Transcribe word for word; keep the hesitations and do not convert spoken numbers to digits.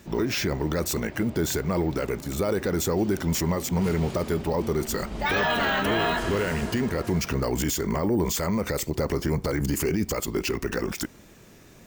doi și am rugat să ne cânte semnalul de avertizare care se aude când sunați numere mutate într-o altă rețea. Da, da, da. Vă reamintim că atunci când auziți semnalul, înseamnă că ați putea plăti un tarif diferit față de cel pe care îl știți.